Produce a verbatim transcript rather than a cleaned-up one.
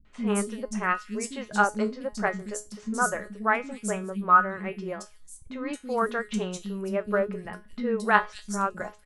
Hand in the past reaches up into the present to smother the rising flame of modern ideals, to reforge our chains when we have broken them, to arrest progress